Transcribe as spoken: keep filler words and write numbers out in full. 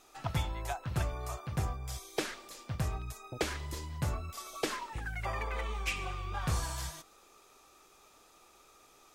I mean, you got the flavor.